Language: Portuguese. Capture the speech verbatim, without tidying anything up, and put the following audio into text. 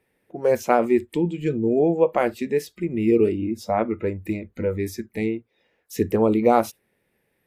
começar a ver tudo de novo a partir desse primeiro aí, sabe? Para ver se tem, se tem uma ligação.